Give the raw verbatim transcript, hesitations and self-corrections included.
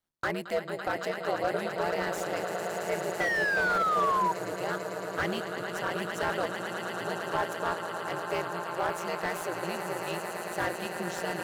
आणि त्या बुकाचे कवरूय बरें आसलें. ते बुकाचो कवर पळोवन भुरग्यांक आनीक उत्साहीत जालो बूक वाचपाक. आनी तें बूक वाचलें काय सगळीं भुरगीं सारकीं खूश जालीं.